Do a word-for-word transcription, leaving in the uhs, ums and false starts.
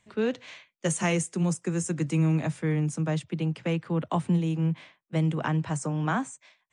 wird. Das heißt, du musst gewisse Bedingungen erfüllen, zum Beispiel den Quellcode offenlegen, wenn du Anpassungen machst.